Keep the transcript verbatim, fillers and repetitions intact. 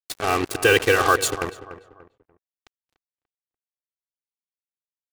um, to dedicate our hearts to him.